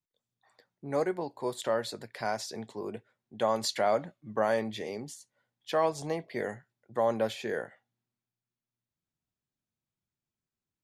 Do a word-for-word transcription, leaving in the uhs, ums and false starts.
Notable co-stars of the cast include Don Stroud, Brion James, Charles Napier, Rhonda Shear.